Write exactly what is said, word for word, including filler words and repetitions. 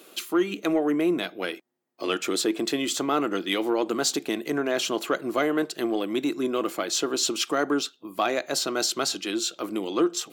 is free and will remain that way. AlertsUSA continues to monitor the overall domestic and international threat environment and will immediately notify service subscribers via S M S messages of new alerts